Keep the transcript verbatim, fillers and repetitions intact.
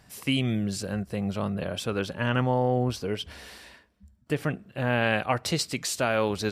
themes and things on there. So there's animals, there's different uh, artistic styles as